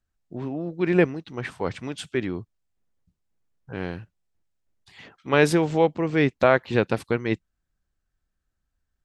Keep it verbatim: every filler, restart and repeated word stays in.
O, o gorila é muito mais forte, muito superior. É. Mas eu vou aproveitar que já tá ficando meio